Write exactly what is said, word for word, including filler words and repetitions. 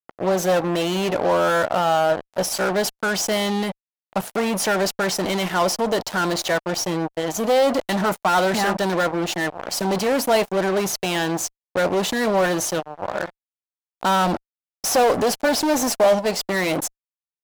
was a maid or a, a service person, a freed service person in a household that Thomas Jefferson visited, and her father yeah. served in the Revolutionary War. So Medira's life literally spans Revolutionary War to the Civil War. Um, so this person has this wealth of experience.